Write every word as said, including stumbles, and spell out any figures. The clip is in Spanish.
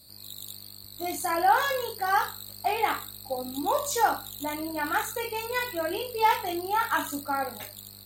Tesalónica era, con mucho, la niña más pequeña que Olimpia tenía a su cargo.